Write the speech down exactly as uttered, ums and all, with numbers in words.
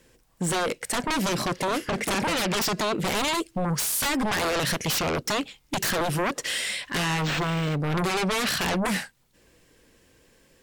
זה קצת מביך אותי, וקצת מרגש אותי, ואין לי מושג מה היא הולכת לשאול אותי, התחייבות, אז בואו נדבר ביחד.